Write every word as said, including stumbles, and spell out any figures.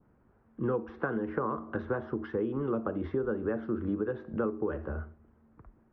No obstant això, es va succeint l'aparició de diversos llibres del poeta.